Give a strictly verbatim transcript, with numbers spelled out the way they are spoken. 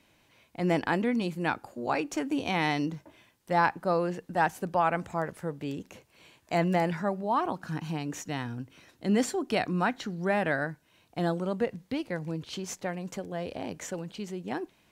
And then underneath, not quite to the end, that goes, that's the bottom part of her beak. And then her wattle hangs down. And this will get much redder and a little bit bigger when she's starting to lay eggs. So when she's a young,